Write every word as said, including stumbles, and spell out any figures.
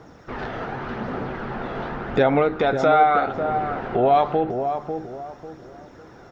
त्यामुळे त्याचा वापर